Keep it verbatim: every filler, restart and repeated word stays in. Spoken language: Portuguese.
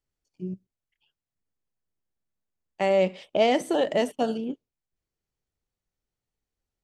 Sim. É, essa, essa linha.